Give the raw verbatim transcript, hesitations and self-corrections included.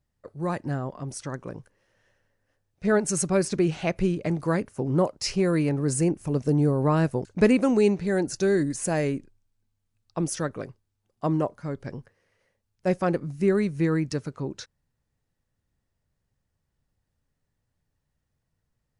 Right now, I'm struggling. Parents are supposed to be happy and grateful, not teary and resentful of the new arrival. But even when parents do say, I'm struggling, I'm not coping, they find it very, very difficult